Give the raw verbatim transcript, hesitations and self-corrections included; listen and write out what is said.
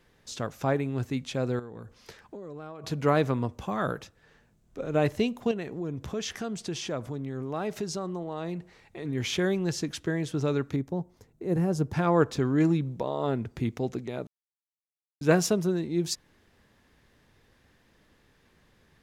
start fighting with each other or or allow it to drive them apart. But I think when it when push comes to shove, when your life is on the line and you're sharing this experience with other people, it has a power to really bond people together. Is that something that you've seen?